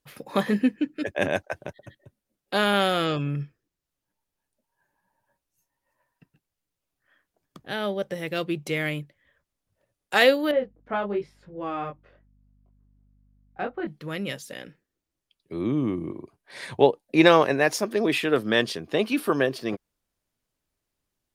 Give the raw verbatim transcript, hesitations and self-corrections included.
One. Um Oh, what the heck, I'll be daring. I would probably swap I put dueñas in. Ooh. Well, you know, and that's something we should have mentioned. Thank you for mentioning